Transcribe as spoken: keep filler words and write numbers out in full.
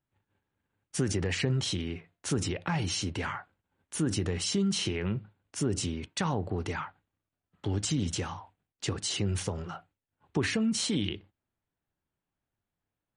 自己的身体自己爱惜点儿，自己的心情自己照顾点儿，不计较就轻松了，不生气